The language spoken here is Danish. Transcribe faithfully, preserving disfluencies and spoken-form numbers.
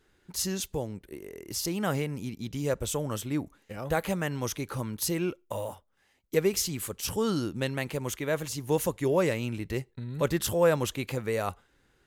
tidspunkt senere hen i, i de her personers liv, ja. Der kan man måske komme til at, jeg vil ikke sige fortryde, men man kan måske i hvert fald sige, hvorfor gjorde jeg egentlig det? Mm. Og det tror jeg måske kan være